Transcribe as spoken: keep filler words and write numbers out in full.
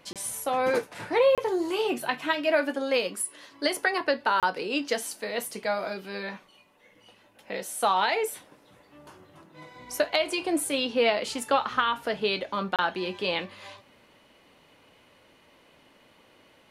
She's so pretty, the legs. I can't get over the legs. Let's bring up a Barbie just first to go over her size. So as you can see here, she's got half a head on Barbie again.